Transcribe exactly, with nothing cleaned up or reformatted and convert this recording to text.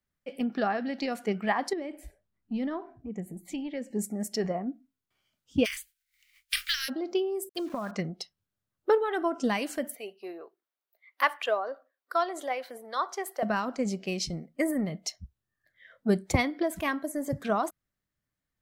The employability of their graduates, you know, it is a serious business to them. Yes, employability is important. But what about life at C Q U? After all, college life is not just about education, isn't it? With ten plus campuses across,